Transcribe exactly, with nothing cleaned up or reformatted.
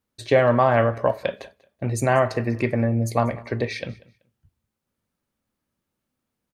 Is Jeremiah a prophet, and his narrative is given in Islamic tradition?